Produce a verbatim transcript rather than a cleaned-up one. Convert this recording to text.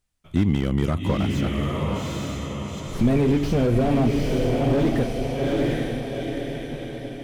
i Miomira Konača. Meni lično je veoma velika